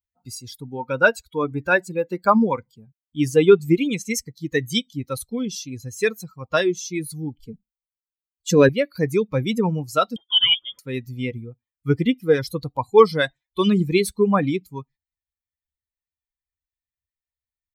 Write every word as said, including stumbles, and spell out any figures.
чтобы угадать, кто обитатель этой каморки. Из-за ее двери неслись какие-то дикие, тоскующие, за сердце хватающие звуки. Человек ходил, по-видимому, взад и вперед своей дверью, выкрикивая что-то похожее то на еврейскую молитву,